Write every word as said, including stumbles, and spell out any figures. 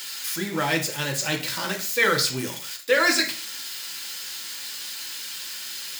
free rides on its iconic Ferris wheel. There is a